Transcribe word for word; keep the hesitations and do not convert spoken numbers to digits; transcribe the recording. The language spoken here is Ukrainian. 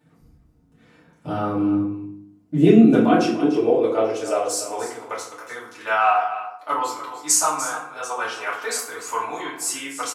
Він не бачив тут, умовно кажучи, зараз великих перспектив для розвитку. І саме незалежні артисти формують ці перспективи.